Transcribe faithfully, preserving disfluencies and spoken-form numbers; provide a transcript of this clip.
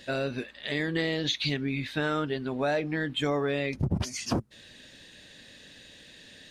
of Ernest can be found in the Wagner-Jauregg collection.